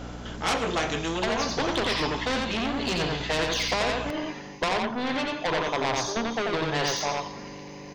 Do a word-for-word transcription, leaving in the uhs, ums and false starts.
I would like a new one. Son toplulukta dienen ihnen Feldspalten, Baumhöhlen oder verlassene Vogelnester.